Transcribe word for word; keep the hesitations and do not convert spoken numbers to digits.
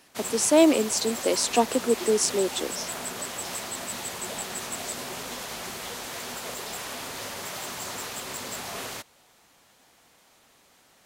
At the same instant they struck it with their sledges.